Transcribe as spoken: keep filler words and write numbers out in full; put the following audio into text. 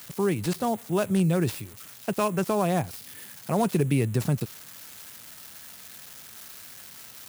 free. Just don't let me notice you. That's all, that's all I ask. I don't want you to be a defensive.